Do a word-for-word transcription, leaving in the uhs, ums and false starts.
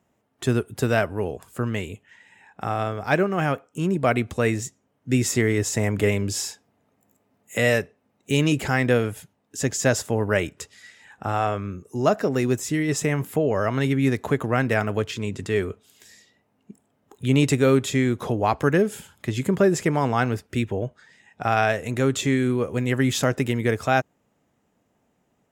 to the to that rule for me. Uh, I don't know how anybody plays these Serious Sam games at any kind of successful rate. Um, luckily, with Serious Sam four, I'm going to give you the quick rundown of what you need to do. You need to go to cooperative, because you can play this game online with people, uh, and go to, whenever you start the game, you go to class.